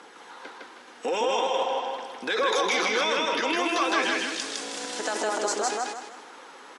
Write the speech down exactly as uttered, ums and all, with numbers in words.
어, 내가 거기 가면 용용도 안 해.